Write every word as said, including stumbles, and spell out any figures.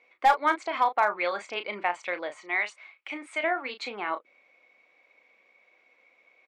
that wants to help our real estate investor listeners consider reaching out